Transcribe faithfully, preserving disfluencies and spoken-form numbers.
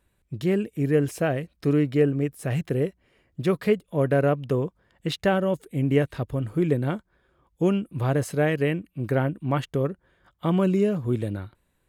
ᱜᱮᱞᱤᱨᱟᱹᱞ ᱥᱟᱭ ᱛᱩᱨᱩᱭᱜᱮᱞ ᱢᱤᱛ ᱥᱟᱹᱦᱤᱛᱨᱮ ᱡᱚᱠᱷᱮᱡ order of the star of India ᱛᱷᱟᱯᱚᱱ ᱦᱩᱭ ᱞᱮᱱᱟ, ᱩᱱ ᱵᱷᱟᱭᱥᱚᱨᱚᱭ ᱨᱮᱱ ᱜᱨᱟᱱᱰ ᱢᱟᱥᱴᱟᱨ ᱟᱹᱢᱟᱹᱞᱤᱭᱟᱹ ᱦᱩᱭ ᱞᱮᱱᱟ ᱾